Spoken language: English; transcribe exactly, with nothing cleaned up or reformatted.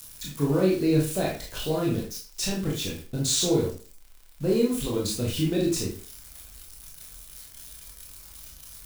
to greatly affect climate, temperature, and soil. They influence the humidity,